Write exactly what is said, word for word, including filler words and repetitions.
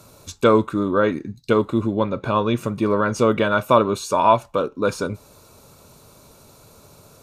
Doku, right? Doku who won the penalty from Di Lorenzo. Again, I thought it was soft, but listen.